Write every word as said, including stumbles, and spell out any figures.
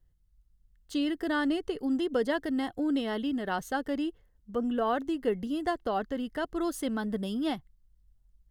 चिर कराने ते उं'दी वजह कन्नै होने आह्‌ली नरासा करी बंगलौर दी गड्डियें दा तौर तरीका भरोसेमंद नेईं ऐ।